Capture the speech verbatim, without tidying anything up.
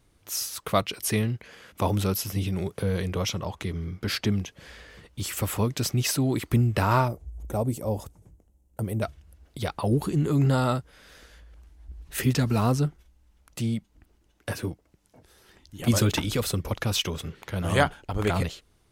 Quatsch erzählen. Warum soll es das nicht in, äh, in Deutschland auch geben? Bestimmt. Ich verfolge das nicht so. Ich bin da, glaube ich, auch am Ende ja auch in irgendeiner Filterblase, die, also, ja, wie sollte ich auf so einen Podcast stoßen? Keine Ahnung. Ja, aber gar nicht.